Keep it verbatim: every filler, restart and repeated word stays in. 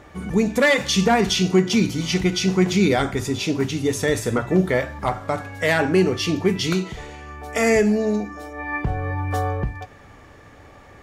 Wind tre ci dà il cinque G, ti dice che è cinque G, anche se il cinque G D S S, ma comunque è almeno cinque G. Ehm,